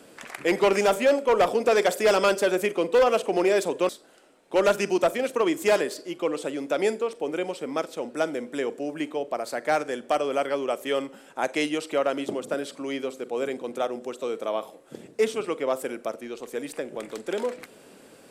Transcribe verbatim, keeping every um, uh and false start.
En coordinación con la Junta de Castilla-La Mancha, es decir, con todas las comunidades autónomas, con las diputaciones provinciales y con los ayuntamientos, pondremos en marcha un plan de empleo público para sacar del paro de larga duración a aquellos que ahora mismo están excluidos de poder encontrar un puesto de trabajo. Eso es lo que va a hacer el Partido Socialista en cuanto entremos